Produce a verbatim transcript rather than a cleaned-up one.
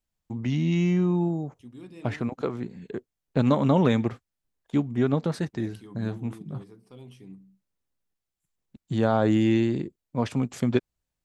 O Bill. Kill Bill é dele, Acho que eu né? nunca vi. Eu, eu não, não lembro. Que o Bill eu não tenho É, certeza. Kill É, Bill um não- um e não. dois é do Tarantino. E aí, gosto muito do filme dele.